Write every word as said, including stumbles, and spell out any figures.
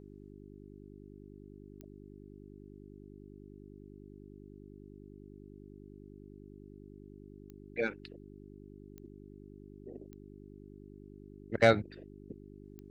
بجد بجد.